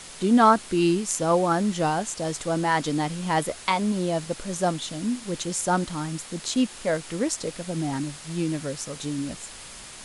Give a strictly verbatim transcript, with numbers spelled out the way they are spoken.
Do not be so unjust as to imagine that he has any of the presumption which is sometimes the chief characteristic of a man of universal genius.